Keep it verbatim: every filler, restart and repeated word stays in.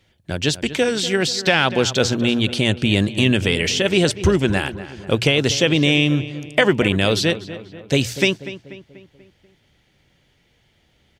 Now, just because you're established doesn't mean you can't be an innovator. Chevy has proven that, okay? The Chevy name, everybody knows it. They think